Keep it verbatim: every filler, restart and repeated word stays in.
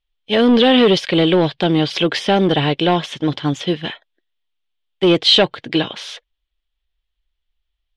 Jag undrar hur det skulle låta om jag slog sönder det här glaset mot hans huvud. Det är ett tjockt glas.